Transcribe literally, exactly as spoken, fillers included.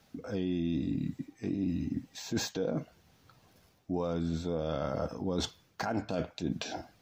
a, a sister was uh, was contacted